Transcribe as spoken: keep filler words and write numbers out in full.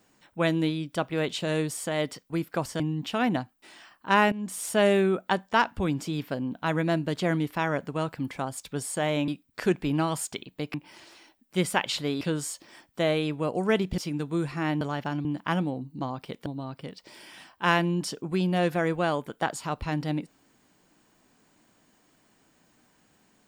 when the W H O said, we've got it in China. And so at that point even, I remember Jeremy Farrar at the Wellcome Trust was saying it could be nasty. Because this actually, because they were already pitting the Wuhan live animal, animal market, the market. And we know very well that that's how pandemics